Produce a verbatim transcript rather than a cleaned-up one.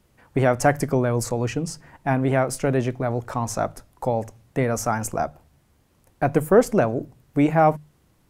We have tactical level solutions, and we have strategic level concept called Data Science Lab. At the first level, we have